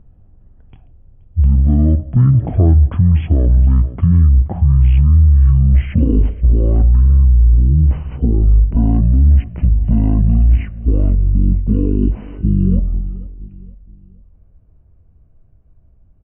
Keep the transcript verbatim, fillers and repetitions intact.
Developing countries are making increasing use of money move from balance to balance by mobile phone.